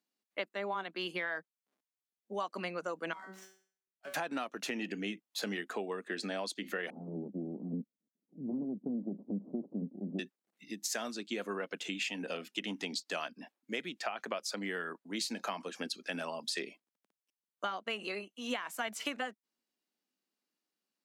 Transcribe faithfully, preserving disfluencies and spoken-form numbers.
if they want to be here, welcoming with open arms. I've had an opportunity to meet some of your coworkers, and they all speak very highly of you. One of the things that's consistent is it, it sounds like you have a reputation of getting things done. Maybe talk about some of your recent accomplishments within L M C. Well, thank you. Yes, I'd say that